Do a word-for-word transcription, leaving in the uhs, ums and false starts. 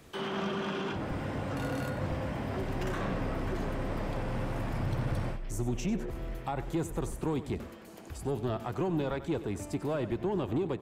Звучит оркестр стройки. Словно огромная ракета из стекла и бетона в небо